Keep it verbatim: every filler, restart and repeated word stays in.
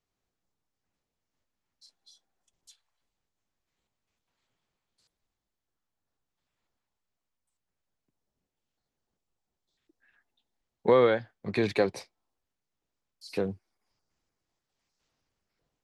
Ouais, ouais, ok, je capte. Je capte.